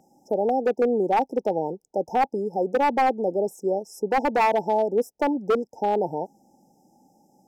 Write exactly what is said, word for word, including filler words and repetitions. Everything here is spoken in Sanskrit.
शरणागतिं निराकृतवान्। तथापि हैदराबाद् नगरस्य सुबहदारः रुस्तम् दिल् खानः